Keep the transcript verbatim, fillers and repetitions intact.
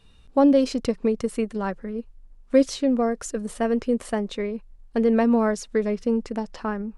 One day she took me to see the library, rich in works of the seventeenth century and in memoirs relating to that time.